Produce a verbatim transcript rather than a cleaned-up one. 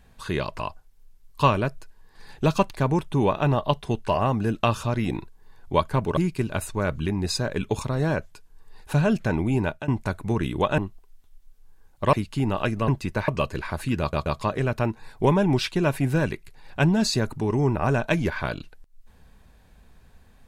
خياطة. قالت: لقد كبرت وأنا أطهو الطعام للآخرين، وكبر فيك الأثواب للنساء الأخريات، فهل تنوين أن تكبري وأن رأيكين أيضا؟ أنت تحدثت الحفيدة قائلة: وما المشكلة في ذلك؟ الناس يكبرون على أي حال.